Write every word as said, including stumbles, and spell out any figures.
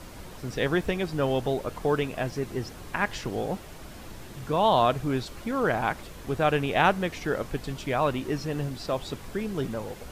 Since everything is knowable according as it is actual, God, who is pure act, without any admixture of potentiality, is in himself supremely knowable.